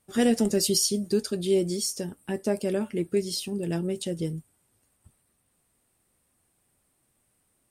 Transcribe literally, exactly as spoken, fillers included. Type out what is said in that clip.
Après l'attentat-suicide, d'autres djihadistes attaquent alors les positions de l'armée tchadienne.